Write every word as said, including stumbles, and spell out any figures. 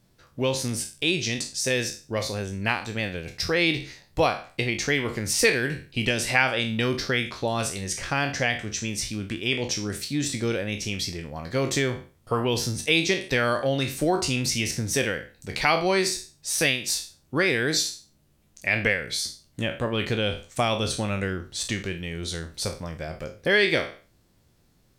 Wilson's agent says Russell has not demanded a trade, but if a trade were considered, he does have a no-trade clause in his contract, which means he would be able to refuse to go to any teams he didn't want to go to. Per Wilson's agent, there are only four teams he is considering: the Cowboys, Saints, Raiders, and Bears. Yeah, probably could have filed this one under stupid news or something like that, but there you go.